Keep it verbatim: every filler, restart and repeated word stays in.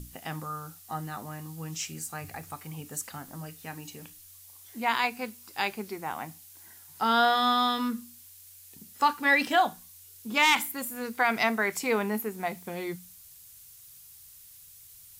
the Ember on that one when she's like, I fucking hate this cunt. I'm like, yeah, me too. Yeah, I could I could do that one. Um, fuck, marry, kill. Yes, this is from Ember too, and this is my fave.